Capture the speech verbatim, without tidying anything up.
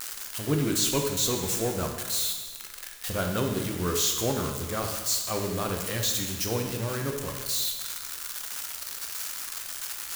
And when you had spoken so before Malchus, had I known that you were a scorner of the gods, I would not have asked you to join in our enterprise.